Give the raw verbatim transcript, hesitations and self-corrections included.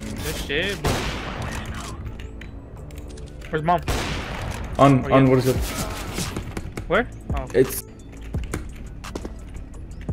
Good shit. Where's mom? On, oh, on, yeah. What is it? Where? Oh. It's...